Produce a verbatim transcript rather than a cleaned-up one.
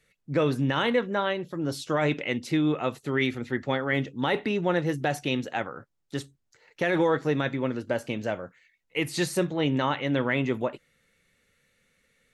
goes nine of nine from the stripe and two of three from three-point range. Might be one of his best games ever. Just categorically might be one of his best games ever. It's just simply not in the range of what